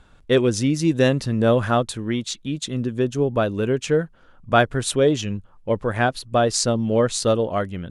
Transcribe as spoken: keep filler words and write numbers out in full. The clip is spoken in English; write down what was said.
It was easy then to know how to reach each individual by literature, by persuasion, or perhaps by some more subtle argument.